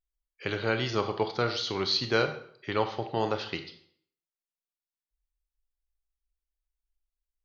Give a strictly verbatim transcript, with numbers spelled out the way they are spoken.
Elle réalise un reportage sur le sida et l'enfantement en Afrique.